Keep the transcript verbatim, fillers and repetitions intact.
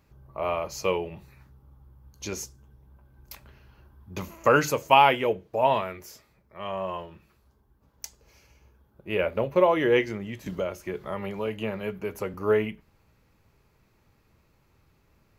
Uh, so just diversify your bonds. Um, yeah, don't put all your eggs in the YouTube basket. I mean, again, it, it's a great,